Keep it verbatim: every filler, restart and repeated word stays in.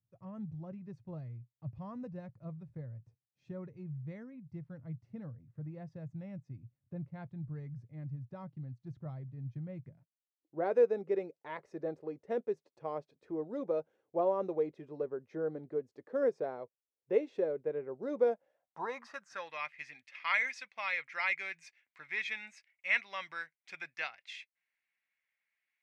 on bloody display upon the deck of the Ferret showed a very different itinerary for the S S Nancy than Captain Briggs and his documents described in Jamaica. Rather than getting accidentally tempest-tossed to Aruba while on the way to deliver German goods to Curaçao, they showed that at Aruba, Briggs had sold off his entire supply of dry goods, provisions, and lumber to the Dutch.